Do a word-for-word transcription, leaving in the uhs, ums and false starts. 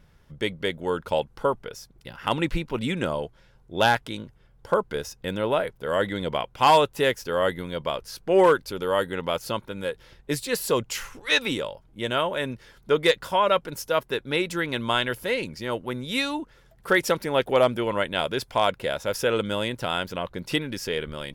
big, big word called purpose. You know, how many people do you know lacking purpose in their life? They're arguing about politics, they're arguing about sports, or they're arguing about something that is just so trivial, you know, and they'll get caught up in stuff that majoring in minor things. You know, when you create something like what I'm doing right now, this podcast, I've said it a million times, and I'll continue to say it a million